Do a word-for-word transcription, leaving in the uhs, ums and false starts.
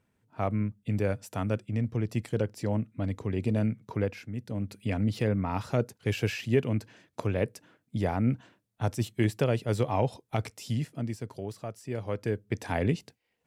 haben in der Standard-Innenpolitik-Redaktion meine Kolleginnen Colette Schmidt und Jan-Michael Machert recherchiert. Und Colette, Jan, hat sich Österreich also auch aktiv an dieser Großrazzia heute beteiligt?